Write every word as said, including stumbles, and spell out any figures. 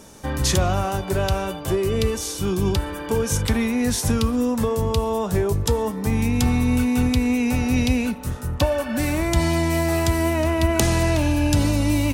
Te agradeço, pois Cristo morreu por mim, por mim.